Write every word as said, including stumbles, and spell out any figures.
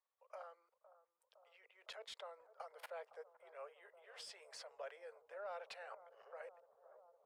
um, you you touched on, on the fact that, you know, you're you're seeing somebody and they're out of town, right?